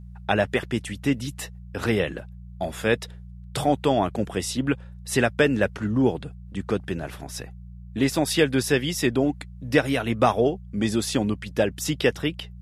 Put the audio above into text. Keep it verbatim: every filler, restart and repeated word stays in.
à la perpétuité dite réelle. En fait, trente ans incompressibles, c'est la peine la plus lourde du code pénal français. L'essentiel de sa vie, c'est donc derrière les barreaux, mais aussi en hôpital psychiatrique,